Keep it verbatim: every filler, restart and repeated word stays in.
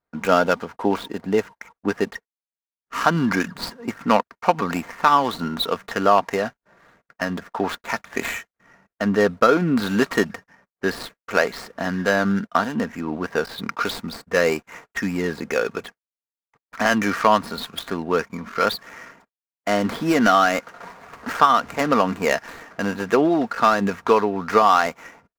dried up, of course, it left with it hundreds, if not probably thousands, of tilapia and, of course, catfish. And their bones littered this place. And um, I don't know if you were with us on Christmas Day two years ago, but Andrew Francis was still working for us. And he and I came along here, and it had all kind of got all dry